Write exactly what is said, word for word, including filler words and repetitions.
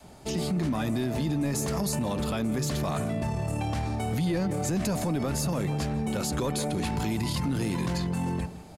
Gemeinde Wiedenest aus Nordrhein-Westfalen. Wir sind davon überzeugt, dass Gott durch Predigten redet.